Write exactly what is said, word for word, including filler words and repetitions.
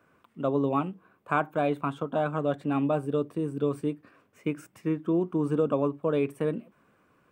Double one. Third prize পাঁচশো টাকা করে দশটি number zero three zero six six three two two zero double four eight seven